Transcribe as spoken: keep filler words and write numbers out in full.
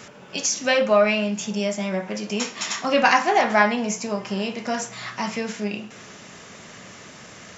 it's very boring and tedious and repetitive. Okay, but I feel like running is still okay because I feel free